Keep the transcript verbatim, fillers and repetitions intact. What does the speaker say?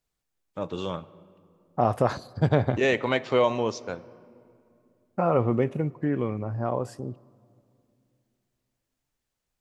Não, tô zoando. Ah, tá. E aí, como é que foi o almoço, cara? Cara, foi bem tranquilo. Na real, assim,